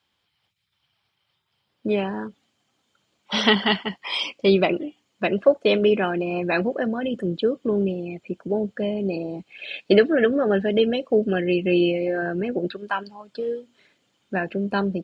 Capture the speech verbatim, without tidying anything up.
Dạ. Thì Vạn Vạn Phúc thì em đi rồi nè, Vạn Phúc em mới đi tuần trước luôn nè, thì cũng ok nè. Thì đúng là đúng là mình phải đi mấy khu mà rì rì ờ, mấy quận trung tâm thôi chứ vào trung tâm thì